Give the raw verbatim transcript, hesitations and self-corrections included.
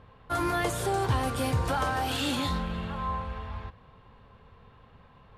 So I get by.